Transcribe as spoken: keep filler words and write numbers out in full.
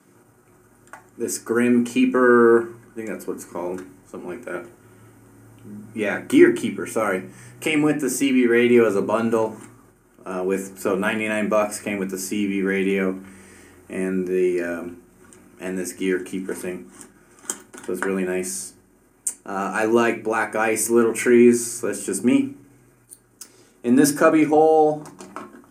this Grim Keeper, I think that's what it's called, something like that. Yeah, Gear Keeper, sorry. Came with the C B radio as a bundle. Uh, with so ninety-nine bucks came with the C B radio and the um, and this Gear Keeper thing. So it's really nice. Uh, I like Black Ice Little Trees. That's just me. In this cubby hole,